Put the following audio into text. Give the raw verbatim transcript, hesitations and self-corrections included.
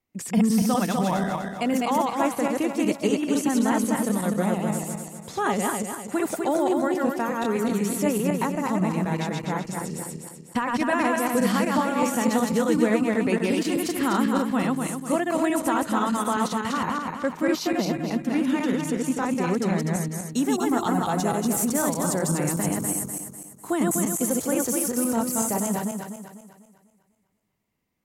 and so much more. And it's all priced at fifty to eighty percent less than similar brands. Plus, with only working with factories that use safe and ethical manufacturing practices. Pack your bags with high-quality essentials you'll be wearing for vacations to come with Points. Go to points dot com slash pack for free shipping and three hundred sixty-five day returns. Even when we're on a budget, we still deserve Quince is a place to sleep up stunning.